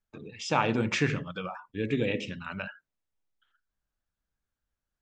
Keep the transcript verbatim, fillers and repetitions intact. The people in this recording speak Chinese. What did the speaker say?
下一顿吃什么，对吧？我觉得这个也挺难的。